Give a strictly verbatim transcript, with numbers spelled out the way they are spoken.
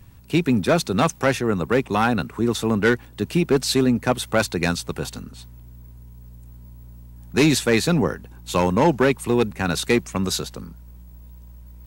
keeping just enough pressure in the brake line and wheel cylinder to keep its sealing cups pressed against the pistons. These face inward, so no brake fluid can escape from the system.